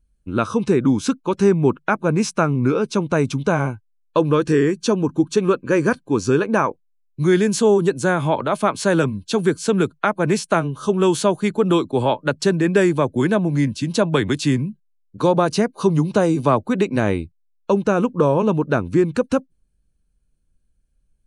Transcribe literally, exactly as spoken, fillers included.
là không thể đủ sức có thêm một Afghanistan nữa trong tay chúng ta. Ông nói thế trong một cuộc tranh luận gay gắt của giới lãnh đạo. Người Liên Xô nhận ra họ đã phạm sai lầm trong việc xâm lược Afghanistan không lâu sau khi quân đội của họ đặt chân đến đây vào cuối năm một nghìn chín trăm bảy mươi chín. Gorbachev không nhúng tay vào quyết định này. Ông ta lúc đó là một đảng viên cấp thấp